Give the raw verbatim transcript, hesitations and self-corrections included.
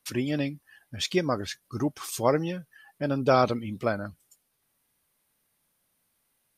feriening, in skjinmakkersgroep foarmje en in datum ynplanne.